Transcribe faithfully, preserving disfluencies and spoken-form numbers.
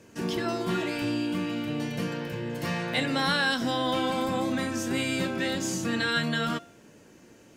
And my home is the abyss, and I know